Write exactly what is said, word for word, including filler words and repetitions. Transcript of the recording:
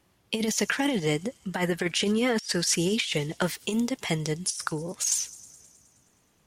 It is accredited by the Virginia Association of Independent Schools.